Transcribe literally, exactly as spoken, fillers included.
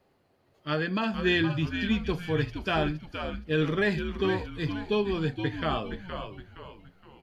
Además del distrito forestal, el resto es todo despejado.